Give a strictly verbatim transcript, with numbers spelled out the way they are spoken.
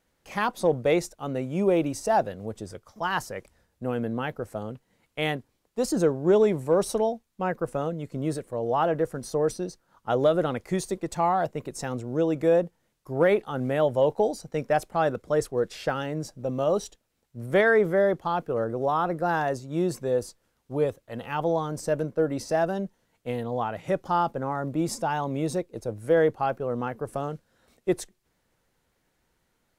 capsule based on the U eighty-seven, which is a classic Neumann microphone. And this is a really versatile microphone. You can use it for a lot of different sources. I love it on acoustic guitar. I think it sounds really good. Great on male vocals. I think that's probably the place where it shines the most. Very, very popular. A lot of guys use this with an Avalon seven thirty-seven and a lot of hip hop and R and B style music. It's a very popular microphone. It's